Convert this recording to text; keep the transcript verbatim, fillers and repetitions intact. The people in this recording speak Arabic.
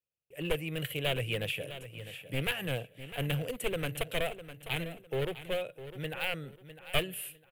الذي من خلاله هي نشأت، بمعنى أنه أنت لما تقرأ عن أوروبا من عام ألف